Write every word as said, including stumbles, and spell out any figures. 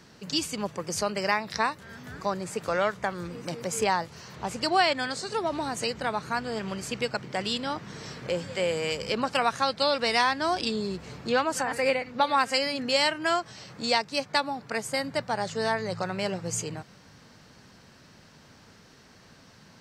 Riquísimos porque son de granja, con ese color tan especial. Así que bueno, nosotros vamos a seguir trabajando desde el municipio capitalino. Este, hemos trabajado todo el verano y, y vamos, a seguir, vamos a seguir en invierno y aquí estamos presentes para ayudar en la economía de los vecinos.